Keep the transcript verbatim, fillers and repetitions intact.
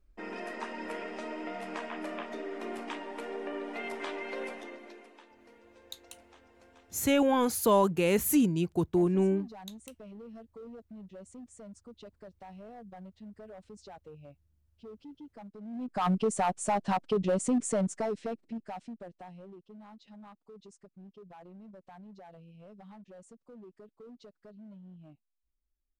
ṣé wọ́n sọ Gẹ̀ẹ́sì ní Kòtónú? जाने से पहले हर कोई अपने ड्रेसिंग सेंस को चेक करता है और बनिठन कर ऑफिस जाते हैं, क्योंकि की कंपनी में काम के साथ साथ आपके ड्रेसिंग सेंस का इफेक्ट भी काफी पड़ता है। लेकिन आज हम आपको जिस कंपनी के बारे में बताने जा रहे हैं वहाँ ड्रेसअप को लेकर कोई चक्कर ही नहीं है।